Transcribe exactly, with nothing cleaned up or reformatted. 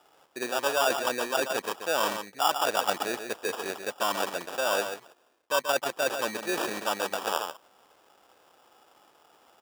Because otherwise, when you look at the film, not by the hunters, the fishers, the farmers themselves, but by professional musicians on the behalf.